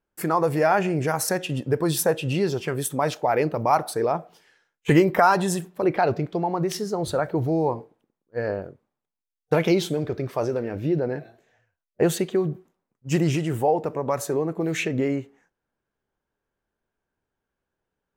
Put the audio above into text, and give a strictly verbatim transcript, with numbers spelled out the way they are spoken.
final da viagem, já sete, depois de sete dias, já tinha visto mais de quarenta barcos, sei lá. Cheguei em Cádiz e falei, cara, eu tenho que tomar uma decisão. Será que eu vou... É, será que é isso mesmo que eu tenho que fazer da minha vida, né? Aí eu sei que eu dirigi de volta para Barcelona quando eu cheguei